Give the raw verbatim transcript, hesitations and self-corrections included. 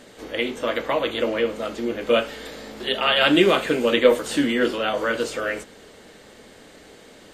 eight, so I could probably get away with not doing it, but I, I knew I couldn't let it go for two years without registering.